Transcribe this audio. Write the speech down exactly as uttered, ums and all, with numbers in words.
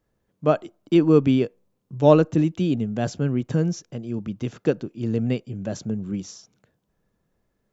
but it will be volatility in investment returns and it will be difficult to eliminate investment risk